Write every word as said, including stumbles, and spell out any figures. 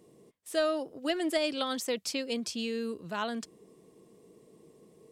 So Women's Aid launched their To Into You Valentine